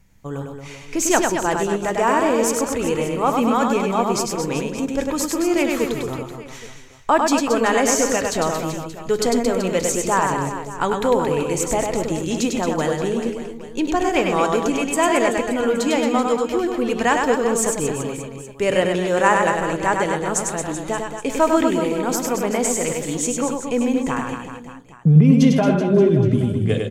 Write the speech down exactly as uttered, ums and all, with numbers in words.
che si occupa di indagare e scoprire nuovi modi e nuovi strumenti per costruire il futuro. Oggi con Alessio Carciofi, docente universitario, autore ed esperto di digital well-being, impareremo ad utilizzare la tecnologia in modo più equilibrato e consapevole per migliorare la qualità della nostra vita e favorire il nostro benessere fisico e mentale. Digital well-being,